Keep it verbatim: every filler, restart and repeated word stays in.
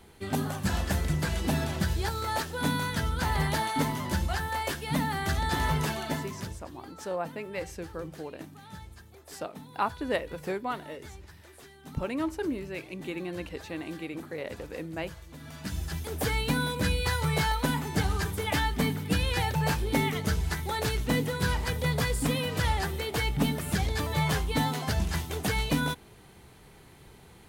Obsessed with someone, so I think that's super important. So after that, the third one is putting on some music and getting in the kitchen and getting creative and make